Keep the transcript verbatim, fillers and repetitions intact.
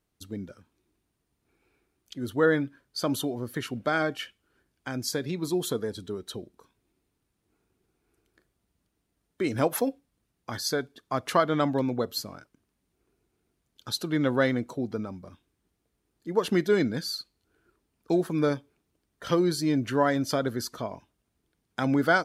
window. He was wearing some sort of official badge and said he was also there to do a talk. Being helpful, I said I tried a number on the website. I stood in the rain and called the number. He watched me doing this, all from the cosy and dry inside of his car, and without